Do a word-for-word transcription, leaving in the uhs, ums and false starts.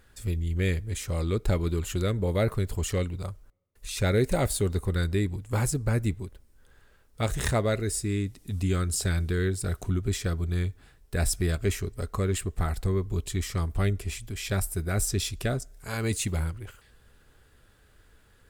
و نیمه به شارلوت تبادل شدم باور کنید خوشحال بودم. شرایط افسرده کننده ای بود، وضع بدی بود. وقتی خبر رسید دیان ساندرز در کلوب شبونه دست به یقه شد و کارش به پرتاب بطری شامپاین کشید و شست دست شکست، همه چی به هم ریخت.